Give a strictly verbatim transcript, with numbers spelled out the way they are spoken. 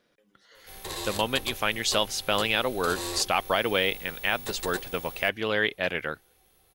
The moment you find yourself spelling out a word, stop right away and add this word to the vocabulary editor.